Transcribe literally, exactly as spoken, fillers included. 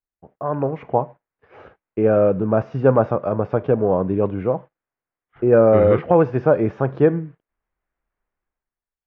un an, je crois. Et euh, de ma sixième à, à ma cinquième, ou un délire du genre. Et euh, je Mhm. crois, ouais, c'était ça. Et cinquième,